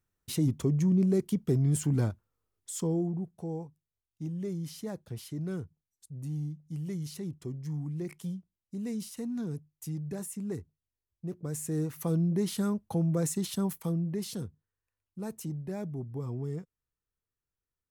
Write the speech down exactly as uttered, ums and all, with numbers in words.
ṣe ìtọ́jú ní Lekki Peninsula sọ orúkọ ilé-iṣẹ́ àkànṣe náà di Ilé-iṣẹ́ Ìtọ́jú Lekki. Ilé-iṣẹ́ náà ti dá sílẹ̀ nípasẹ̀ Foundation Conservation Foundation láti dáàbò bo àwọn